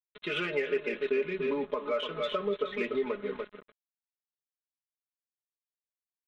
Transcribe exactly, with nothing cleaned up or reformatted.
Достижение этой цели был погашен в самый последний момент.